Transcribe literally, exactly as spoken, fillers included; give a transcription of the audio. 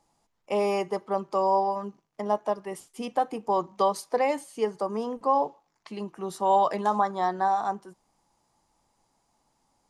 Eh, de pronto en la tardecita, tipo dos tres si es domingo, que incluso en la mañana antes.